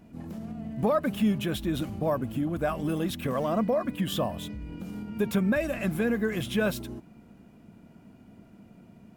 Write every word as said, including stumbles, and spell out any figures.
Barbecue just isn't barbecue without Lily's Carolina barbecue sauce. The tomato and vinegar is just